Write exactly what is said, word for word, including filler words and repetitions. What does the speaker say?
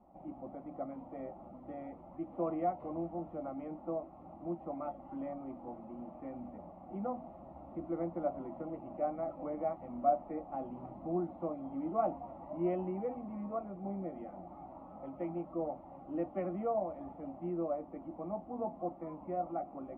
hipotéticamente de Victoria con un funcionamiento mucho más pleno y convincente. Y no, simplemente la selección mexicana juega en base al impulso individual y el nivel individual es muy mediano. El técnico le perdió el sentido a este equipo, no pudo potenciar la colección.